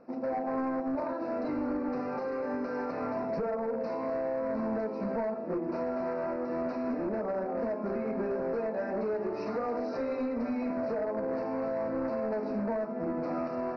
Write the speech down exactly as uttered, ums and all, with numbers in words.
Don't that you want me. No, I can't believe it when I hear that you don't see me. Don't that you want me.